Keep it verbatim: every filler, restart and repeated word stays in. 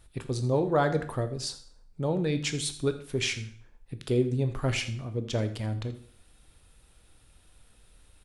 It was no ragged crevice, no nature-split fissure. It gave the impression of a gigantic